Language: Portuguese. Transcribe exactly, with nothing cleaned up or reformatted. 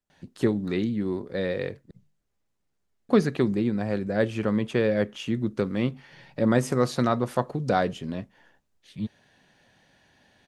que eu leio, é, coisa que eu leio na realidade, geralmente é artigo também, é mais relacionado à faculdade, né?